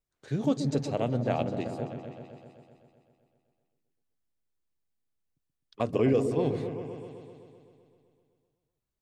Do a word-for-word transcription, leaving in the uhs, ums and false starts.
그거 진짜 잘하는데 아는 데 있어? 아, 널렸어?